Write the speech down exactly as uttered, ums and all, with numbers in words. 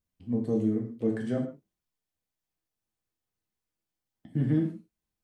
Not alıyorum. Bakacağım. Hı hı.